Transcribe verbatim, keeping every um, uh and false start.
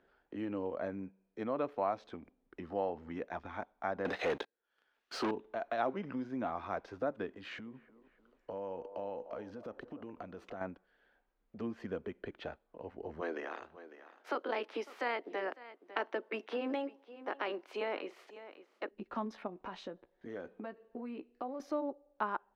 you know, and in order for us to evolve, we have added head. So are we losing our heart? Is that the issue? Or, or, or is it that people don't understand, don't see the big picture of, of where they are? Where they are? So like you said, the, at the beginning, the idea is, it comes from passion. Yeah. But we also are